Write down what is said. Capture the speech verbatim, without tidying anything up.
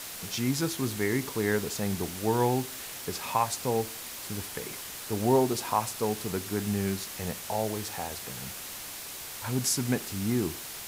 Jesus was very clear that saying the world is hostile to the faith. The world is hostile to the good news, and it always has been. I would submit to you